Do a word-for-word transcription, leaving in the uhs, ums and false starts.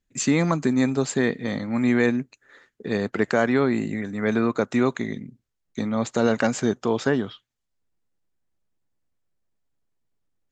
siguen manteniéndose en un nivel eh, precario y el nivel educativo que, que no está al alcance de todos ellos.